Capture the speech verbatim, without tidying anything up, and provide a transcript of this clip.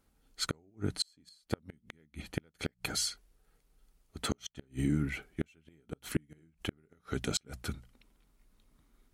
ska årets sista myggägg till att kläckas och törstiga djur gör sig redo att flyga ut över Östgötaslätten.